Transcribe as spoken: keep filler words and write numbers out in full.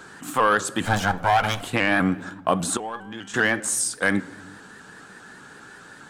First, because your body can absorb nutrients and